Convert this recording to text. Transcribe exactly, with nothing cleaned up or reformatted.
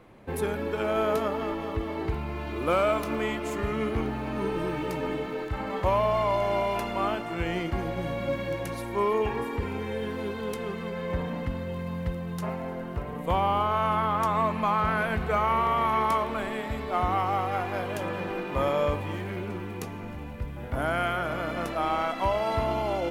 Tender, love me true, all my dreams fulfill. For my darling, I love you, and I